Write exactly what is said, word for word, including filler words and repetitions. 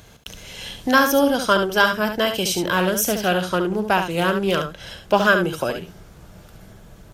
نه زهره خانم زحمت نکشین، الان ستاره خانم و بقیه هم میان، با هم میخوریم.